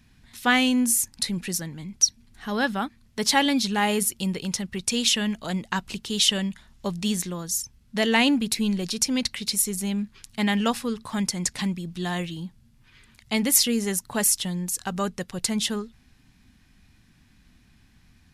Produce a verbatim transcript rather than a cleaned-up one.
fines to imprisonment. However, the challenge lies in the interpretation and application of these laws. The line between legitimate criticism and unlawful content can be blurry, and this raises questions about the potential